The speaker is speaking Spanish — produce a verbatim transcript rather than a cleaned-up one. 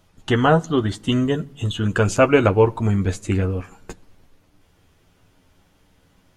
que más lo distinguen en su incansable labor como investigador.